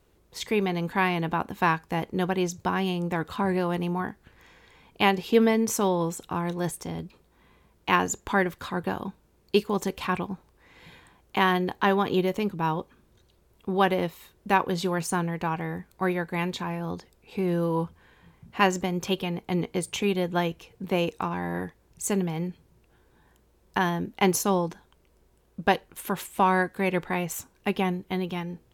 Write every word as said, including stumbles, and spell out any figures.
screaming and crying about the fact that nobody's buying their cargo anymore. And human souls are listed as part of cargo, equal to cattle. And I want you to think about, what if that was your son or daughter or your grandchild who has been taken and is treated like they are cinnamon um, and sold, but for far greater price again and again